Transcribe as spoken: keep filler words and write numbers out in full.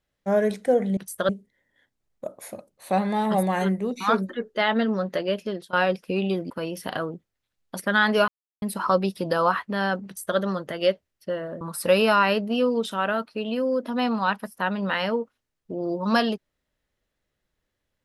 نهار الكيرلي. بتستخدم ف- ف- فاهمة، هو بس ما عندوش ال- مصر بتعمل منتجات للشعر الكيرلي كويسة قوي. اصلا انا عندي واحدة من صحابي كده، واحدة بتستخدم منتجات آه، مصرية عادي وشعرها كيرلي وتمام وعارفة تتعامل معاه، وهما